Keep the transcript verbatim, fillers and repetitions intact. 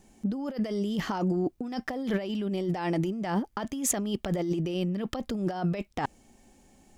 ದೂರದಲ್ಲಿ ಹಾಗೂ ಉಣಕಲ್ ರೈಲು ನಿಲ್ದಾಣದಿಂದ ಅತಿ ಸಮೀಪದಲ್ಲಿದೆ ನೃಪತುಂಗ ಬೆಟ್ಟ.